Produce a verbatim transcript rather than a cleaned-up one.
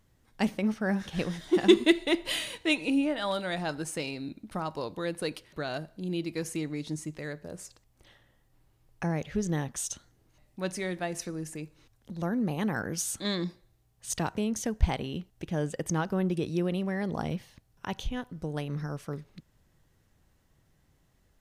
I think we're okay with him. I think he and Eleanor have the same problem where it's like, bruh, you need to go see a Regency therapist. All right, who's next? What's your advice for Lucy? Learn manners. Mm. Stop being so petty because it's not going to get you anywhere in life. I can't blame her for